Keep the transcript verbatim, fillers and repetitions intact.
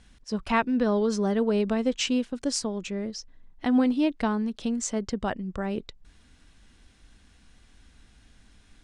So Cap'n Bill was led away by the chief of the soldiers, and when he had gone the king said to Button-Bright,